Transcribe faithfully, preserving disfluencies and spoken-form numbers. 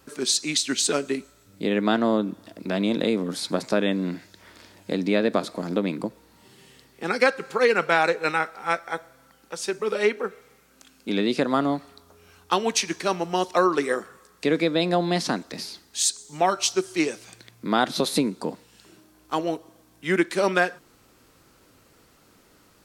Easter Sunday. Y el hermano Daniel Avers va a estar en el día de Pascua, el domingo. And I got to praying about it, and I, I, I said, Brother Aber, y le dije, hermano, I want you to come a month earlier. Quiero que venga un mes antes. March the fifth. Marzo cinco. I want you to come that